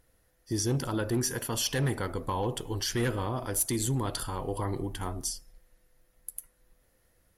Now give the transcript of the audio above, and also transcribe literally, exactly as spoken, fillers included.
Sie sind allerdings etwas stämmiger gebaut und schwerer als die Sumatra-Orang-Utans.